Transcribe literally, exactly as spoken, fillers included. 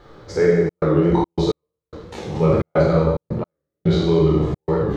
stayed really cool. So I'm letting you guys know just a little bit before.